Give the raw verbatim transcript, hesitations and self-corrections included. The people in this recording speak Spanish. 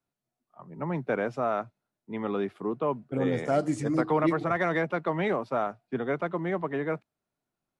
a mí no me interesa ni me lo disfruto. Pero eh, le estabas diciendo estar con una persona que no quiere estar conmigo. O sea, si no quiere estar conmigo, ¿por qué yo quiero estar?